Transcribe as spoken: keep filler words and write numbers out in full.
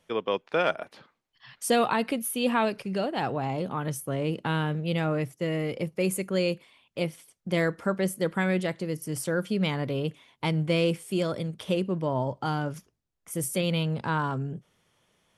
feel about that? So I could see how it could go that way, honestly. Um, you know, if the if basically if their purpose, their primary objective is to serve humanity and they feel incapable of sustaining um